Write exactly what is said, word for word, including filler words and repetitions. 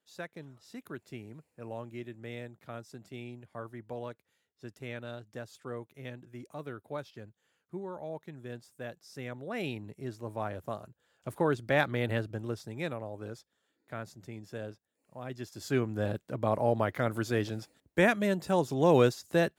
second secret team, Elongated Man, Constantine, Harvey Bullock, Zatanna, Deathstroke, and The Other Question, who are all convinced that Sam Lane is Leviathan. Of course, Batman has been listening in on all this. Constantine says, well, I just assumed that about all my conversations. Batman tells Lois that